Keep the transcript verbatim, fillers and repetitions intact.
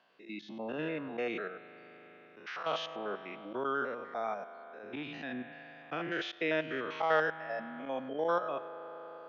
these millennium later, the trustworthy Word of God, that we can understand your heart and know more of